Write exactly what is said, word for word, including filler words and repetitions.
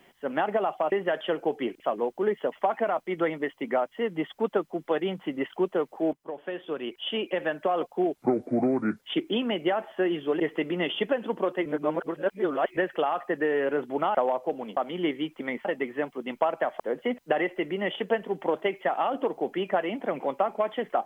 să meargă la față acel copil sau locului, să facă rapid o investigație, discută cu părinții, discută cu profesorii și eventual cu procurorii și imediat să izoleze. Este bine și pentru protecția la acte de răzbunare sau a comunii, familiei victimei, de exemplu, din partea fătății, dar este bine și pentru protecția altor copii care intră în contact cu acesta.